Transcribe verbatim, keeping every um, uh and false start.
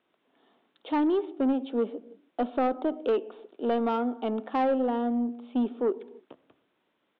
Chinese spinach with assorted eggs, lemang and Kai Lan seafood.